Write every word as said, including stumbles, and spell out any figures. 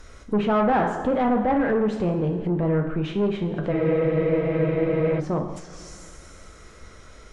We shall thus get at a better understanding and better appreciation of their results.